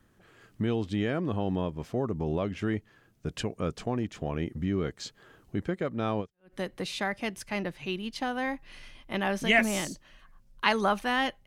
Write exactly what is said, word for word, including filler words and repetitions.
Mills G M, the home of affordable luxury, the t- uh, twenty twenty Buicks. We pick up now with that the shark heads kind of hate each other, and I was like, yes. man, I love that.